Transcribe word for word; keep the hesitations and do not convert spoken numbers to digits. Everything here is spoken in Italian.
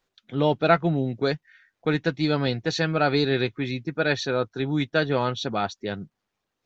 L'opera, comunque, qualitativamente sembra avere i requisiti per essere attribuita a Johann Sebastian.